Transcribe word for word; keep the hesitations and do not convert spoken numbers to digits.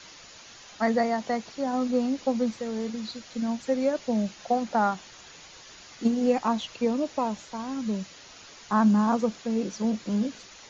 Mas aí até que alguém convenceu eles de que não seria bom contar. E acho que ano passado a NASA fez um, um